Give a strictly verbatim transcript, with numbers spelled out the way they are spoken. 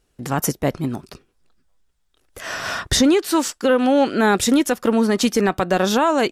двадцать пять минут. Пшеницу в Крыму, пшеница в Крыму значительно подорожала,